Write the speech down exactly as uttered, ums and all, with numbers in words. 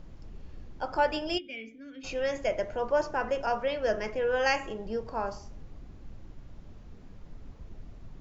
Accordingly, there is no assurance that the proposed public offering will materialize in due course.